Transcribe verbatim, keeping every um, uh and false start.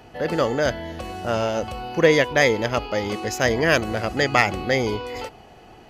ได้พี่น้องเด้อผู้ใดอยากได้นะครับไปไปใส่งานนะครับในบ้านใน